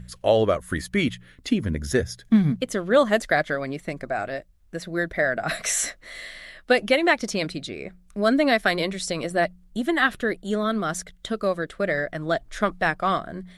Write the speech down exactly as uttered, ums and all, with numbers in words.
it's all about free speech to even exist. Mm-hmm. It's a real head-scratcher when you think about it, this weird paradox. But getting back to T M T G, one thing I find interesting is that even after Elon Musk took over Twitter and let Trump back on,